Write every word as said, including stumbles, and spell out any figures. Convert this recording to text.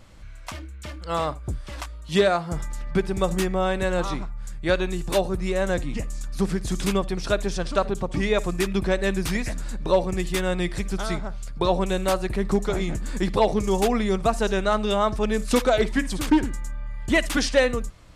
Ah, yeah, bitte mach mir mal ein Energy. Ja, denn ich brauche die Energie. So viel zu tun auf dem Schreibtisch, ein Stapel Papier, von dem du kein Ende siehst. Brauche nicht in einen Krieg zu ziehen. Brauche in der Nase kein Kokain. Ich brauche nur Holy und Wasser, denn andere haben von dem Zucker echt viel zu viel. Jetzt bestellen und...